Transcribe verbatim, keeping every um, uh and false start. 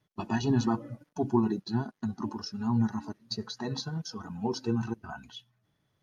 La pàgina es va popularitzar en proporcionar una referència extensa sobre molts temes rellevants.